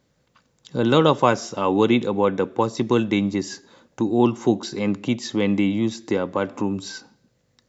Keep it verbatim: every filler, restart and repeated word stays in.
A lot of us are worried about the possible dangers to old folks and kids when they use their bathrooms.